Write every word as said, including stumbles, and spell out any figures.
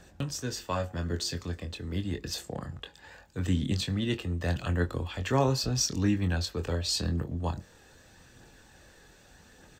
Once this five-membered cyclic intermediate is formed, the intermediate can then undergo hydrolysis, leaving us with our S Y N one.